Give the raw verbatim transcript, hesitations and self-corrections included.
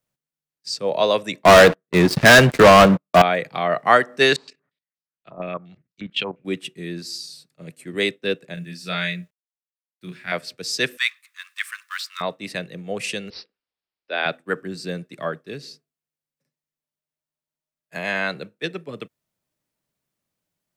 So all of the art is hand drawn by our artist, um, each of which is uh, curated and designed to have specific and different personalities and emotions that represent the artist. And a bit about the